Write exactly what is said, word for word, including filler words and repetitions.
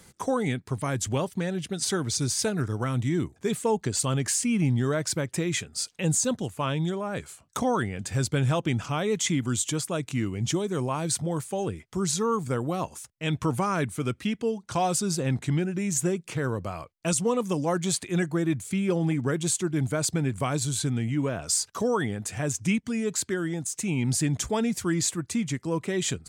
Corient provides wealth management services centered around you. They focus on exceeding your expectations and simplifying your life. Corient has been helping high achievers just like you enjoy their lives more fully, preserve their wealth, and provide for the people, causes, and communities they care about. As one of the largest integrated fee-only registered investment advisors in the U S, Corient has deeply experienced teams in twenty-three strategic locations.